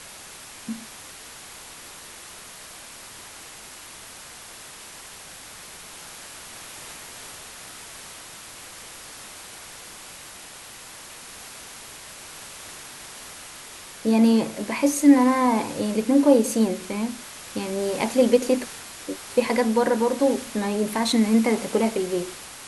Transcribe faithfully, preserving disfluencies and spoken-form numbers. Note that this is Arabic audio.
يعني بحس ان انا يعني الاتنين كويسين، فاهم؟ يعني اكل البيت ليه طعم، في حاجات بره برضو ما ينفعش ان انت تاكلها في البيت.